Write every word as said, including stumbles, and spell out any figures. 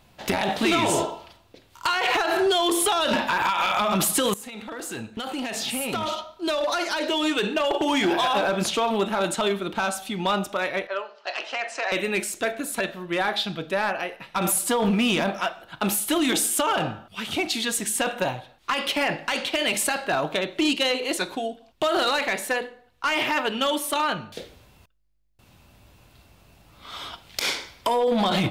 Dad, please. No! I have no son! I, I, I'm still the same person. Nothing has changed. Stop! No, I, I don't even know who you are. I, I've been struggling with how to tell you for the past few months, but I, I, I don't. I can't say I didn't expect this type of reaction. But Dad, I, I'm still me. I'm, I, I'm still your son. Why can't you just accept that? I can't. I can't accept that. Okay, be gay is a cool. But like I said, I have a no son. Oh my